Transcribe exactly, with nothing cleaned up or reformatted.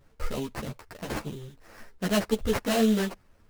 Project erschienen. Na, das geht bis dahin,